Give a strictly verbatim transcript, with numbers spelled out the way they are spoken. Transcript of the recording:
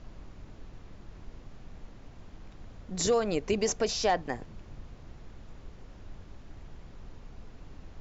джонни ты беспощадна